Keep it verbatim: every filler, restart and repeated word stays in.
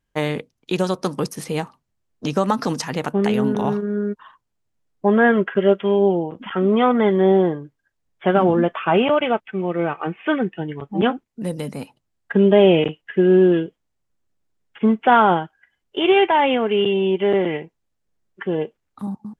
잘 이뤄졌던 거 있으세요? 이거만큼은 잘해봤다, 이런 거. 저는, 저는 그래도 작년에는 제가 음. 원래 다이어리 같은 거를 안 쓰는 편이거든요. 어? 네네네. 근데 그, 진짜 일일 다이어리를 그, 어.